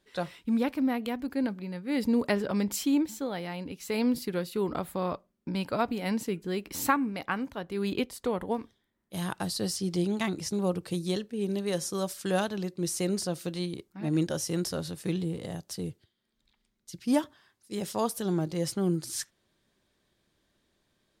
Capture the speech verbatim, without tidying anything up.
Jamen, jeg kan mærke, at jeg begynder at blive nervøs nu. Altså, om en time sidder jeg i en eksamenssituation og får make-up i ansigtet, ikke? Sammen med andre. Det er jo i et stort rum. Ja, og så at sige, det er ikke engang sådan, hvor du kan hjælpe hende ved at sidde og flirte lidt med sensor, fordi okay. med mindre sensor selvfølgelig er til, til piger. Jeg forestiller mig, at det er sådan nogle